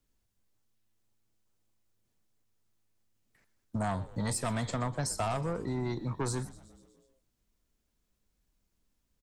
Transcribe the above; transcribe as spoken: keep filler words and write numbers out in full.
Não, inicialmente eu não pensava e, inclusive,